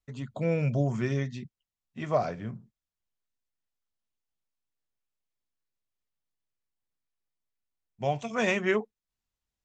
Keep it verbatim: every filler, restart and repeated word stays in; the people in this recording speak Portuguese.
de cumbu verde e vai, viu? Bom também, viu?